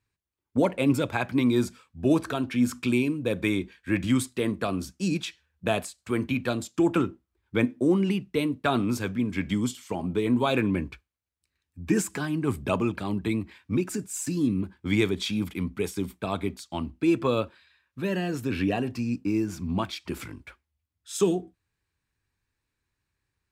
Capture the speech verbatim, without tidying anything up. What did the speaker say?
What ends up happening is both countries claim that they reduced ten tons each, that's twenty tons total, when only ten tons have been reduced from the environment. This kind of double counting makes it seem we have achieved impressive targets on paper, whereas the reality is much different. So,